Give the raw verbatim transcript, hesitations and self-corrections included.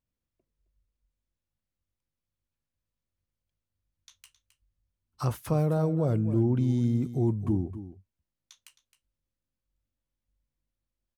Afárá wà lórí odò.